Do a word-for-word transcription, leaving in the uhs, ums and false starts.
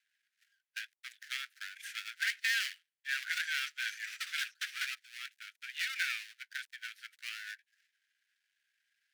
conference uh, right now. Yeah, we're going to have the, you know, I'm going to pull it up and let the, the you know, the Christie Knudsen fired